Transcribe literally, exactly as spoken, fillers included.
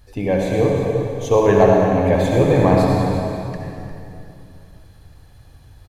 Investigació sobre la comunicació de masses.